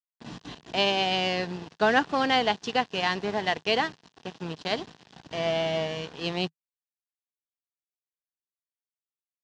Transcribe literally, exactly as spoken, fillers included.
Eh, conozco a una de las chicas que antes era la arquera, que es Michelle, eh, y me